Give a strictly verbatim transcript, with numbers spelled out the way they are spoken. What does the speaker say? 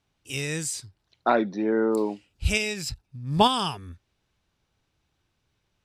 is? I do. His mom.